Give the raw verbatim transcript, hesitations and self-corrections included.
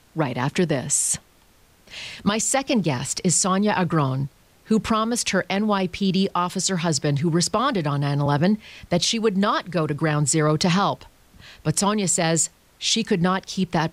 right after this. My second guest is Sonia Agron, who promised her N Y P D officer husband, who responded on nine eleven, that she would not go to Ground Zero to help. But Sonia says she could not keep that